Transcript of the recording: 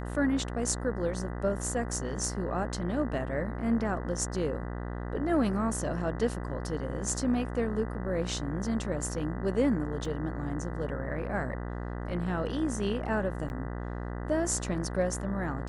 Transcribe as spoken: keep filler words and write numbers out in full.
furnished by scribblers of both sexes who ought to know better and doubtless do, but knowing also how difficult it is to make their lucubrations interesting within the legitimate lines of literary art, and how easy out of them, thus transgress the morality